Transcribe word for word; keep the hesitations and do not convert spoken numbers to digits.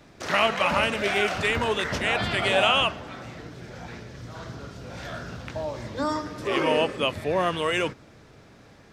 Crowd behind him, he gave Damo the chance to get up. Damo up the forearm, Laredo